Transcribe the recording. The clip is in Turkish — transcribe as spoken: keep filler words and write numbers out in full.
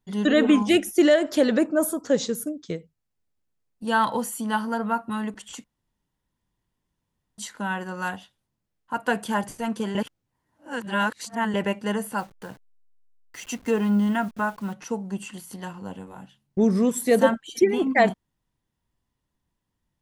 Duruyor. Sürebilecek silahı kelebek nasıl taşısın ki? Ya o silahlara bakma, öyle küçük çıkardılar. Hatta kertenkele Drakşen lebeklere sattı. Küçük göründüğüne bakma, çok güçlü silahları var. Bu Rusya'da Sen bir şey Putin mi diyeyim mi?